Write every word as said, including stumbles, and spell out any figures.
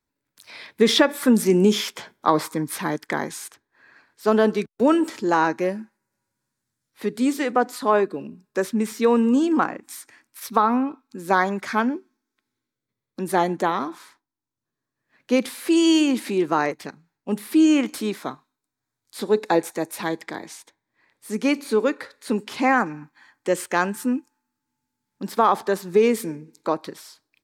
Wir schöpfen sie nicht aus dem Zeitgeist, sondern die Grundlage für diese Überzeugung, dass Mission niemals Zwang sein kann und sein darf, geht viel, viel weiter und viel tiefer zurück als der Zeitgeist. Sie geht zurück zum Kern des Ganzen, und zwar auf das Wesen Gottes.